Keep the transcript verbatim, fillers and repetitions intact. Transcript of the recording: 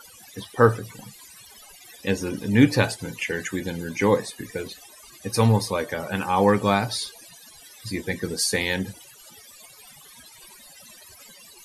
His perfect one. As a New Testament church, we then rejoice because it's almost like a, an hourglass. As you think of the sand